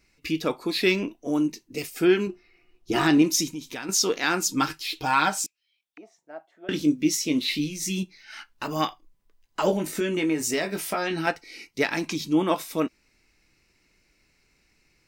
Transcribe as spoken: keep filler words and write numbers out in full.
Peter Cushing. Und der Film, ja, nimmt sich nicht ganz so ernst, macht Spaß, ist natürlich ein bisschen cheesy, aber auch ein Film, der mir sehr gefallen hat, der eigentlich nur noch von